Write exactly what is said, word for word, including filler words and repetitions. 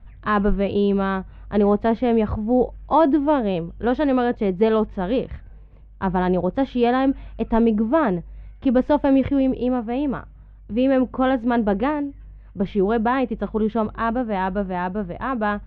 אבא ואמא, אני רוצה שהם יחוו עוד דברים. לא שאני אומרת שאת זה לא צריך, אבל אני רוצה שיהיה להם את המגוון, כי בסוף הם יחיו עם אמא ואמא. ואם הם כל הזמן בגן, בשיעורי בית יצטרכו לרשום אבא ואבא ואבא ואבא,